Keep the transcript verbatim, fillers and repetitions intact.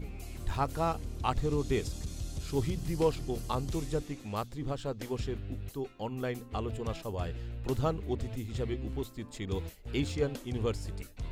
ঢাকা আঠারো ডেস্ক, শহীদ দিবস ও আন্তর্জাতিক মাতৃভাষা দিবসের উক্ত অনলাইন আলোচনা সভায় প্রধান অতিথি হিসেবে উপস্থিত ছিল এশিয়ান ইউনিভার্সিটি।